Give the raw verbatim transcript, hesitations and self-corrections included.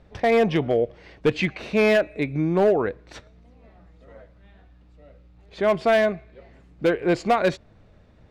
tangible that you can't ignore it. That's right. That's right. See what I'm saying? Yep. There, it's not. It's